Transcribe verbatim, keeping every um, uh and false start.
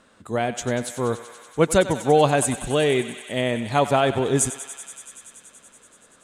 grad transfer. What type of role has he played, and how valuable is it?